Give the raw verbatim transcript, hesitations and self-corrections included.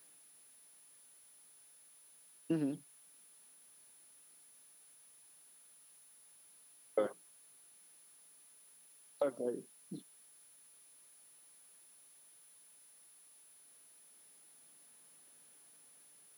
Uhum. Ok. Ok.